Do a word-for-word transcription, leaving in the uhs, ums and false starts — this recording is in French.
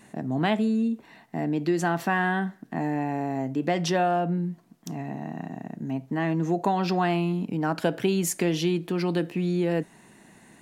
euh, mon mari, euh, mes deux enfants, euh, des belles jobs, euh, maintenant un nouveau conjoint, une entreprise que j'ai toujours depuis... Euh,